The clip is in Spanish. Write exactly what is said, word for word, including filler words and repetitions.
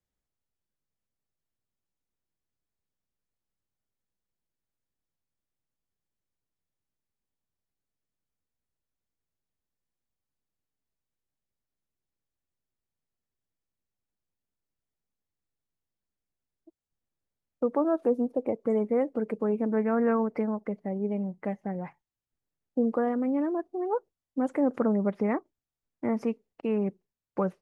Supongo que sí sé que te refieres porque, por ejemplo, yo luego tengo que salir de mi casa a las cinco de la mañana más o menos, más que nada por universidad. Así que, pues,